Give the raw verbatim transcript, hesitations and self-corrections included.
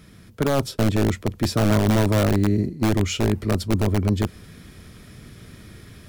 prac. Będzie już podpisana umowa i, i ruszy plac budowy. Będzie